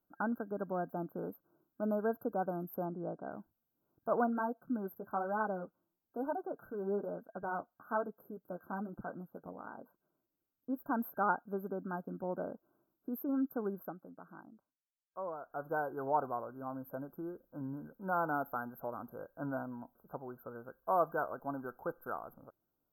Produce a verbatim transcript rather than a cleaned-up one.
unforgettable adventures when they lived together in San Diego. But when Mike moved to Colorado, they had to get creative about how to keep their climbing partnership alive. Each time Scott visited Mike in Boulder, he seemed to leave something behind. Oh, I've got your water bottle. Do you want me to send it to you? And no, no, it's fine. Just hold on to it. And then a couple weeks later, he's like, oh, I've got like one of your quick draws. And I was like,